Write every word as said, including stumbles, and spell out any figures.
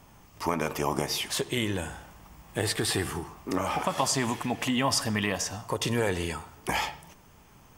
Point d'interrogation. Ce il, est-ce que c'est vous? Pourquoi pensez-vous que mon client serait mêlé à ça? Continuez à lire.